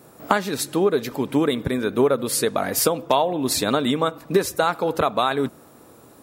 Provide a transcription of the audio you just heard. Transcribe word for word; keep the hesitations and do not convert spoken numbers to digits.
A gestora de cultura empreendedora do Sebrae São Paulo, Luciana Lima, destaca o trabalho